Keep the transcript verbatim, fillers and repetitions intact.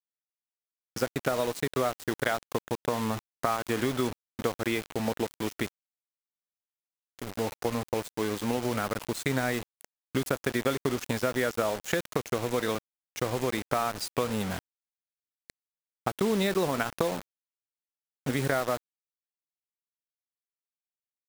zachytávalo situáciu krátko po tom páde ľudu do hriechu modloslužby. Boh ponúkol svoju zmluvu na vrchu Sinaj. Ľud sa vtedy veľkodušne zaviazal, všetko, čo hovoril, čo hovorí Pán, splníme. A tu nedlho na to vyhráva